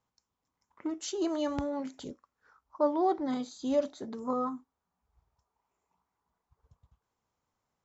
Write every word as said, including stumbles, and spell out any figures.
включи мне мультик холодное сердце два